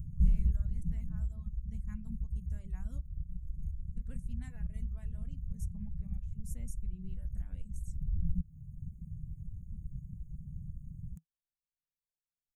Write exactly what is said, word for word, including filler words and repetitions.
que lo había dejado, dejando un poquito de lado, que por fin agarré el valor y pues como que me puse a escribir otra vez.